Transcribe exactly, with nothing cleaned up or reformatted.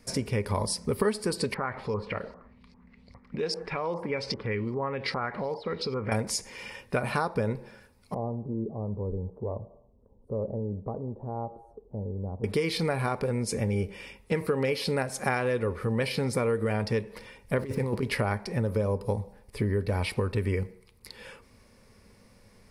S D K calls. The first is to track flow start. This tells the S D K we want to track all sorts of events that happen on the onboarding flow. So any button taps, any navigation that happens, any information that's added or permissions that are granted, everything will be tracked and available through your dashboard to view.